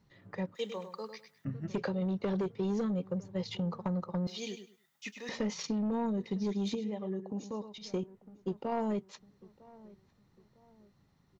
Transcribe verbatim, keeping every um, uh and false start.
Qu'après, Bangkok, mmh. c'est quand même hyper dépaysant, mais comme ça reste une grande, grande ville, tu peux facilement te diriger vers le confort, tu sais, et pas être